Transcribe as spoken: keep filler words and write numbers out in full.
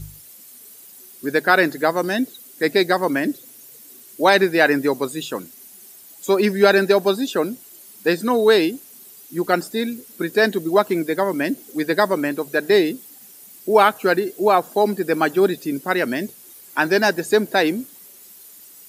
with the current government, K K government, while they are in the opposition. So if you are in the opposition, there is no way you can still pretend to be working the government with the government of the day who actually who have formed the majority in parliament, and then at the same time